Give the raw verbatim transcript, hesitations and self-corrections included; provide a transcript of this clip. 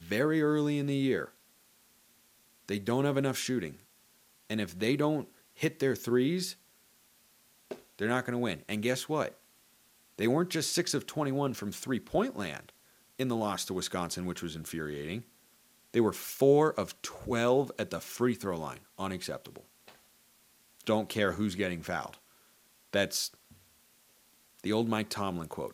very early in the year. They don't have enough shooting. And if they don't hit their threes, they're not going to win. And guess what? They weren't just six of twenty-one from three-point land in the loss to Wisconsin, which was infuriating. They were four of twelve at the free throw line. Unacceptable. Don't care who's getting fouled. That's the old Mike Tomlin quote.